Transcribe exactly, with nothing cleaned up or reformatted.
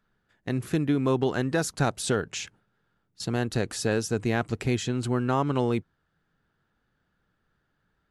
and Findu Mobile and Desktop Search. Symantec says that the applications were nominally